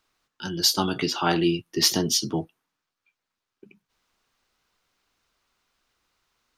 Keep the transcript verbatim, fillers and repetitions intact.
and the stomach is highly distensible.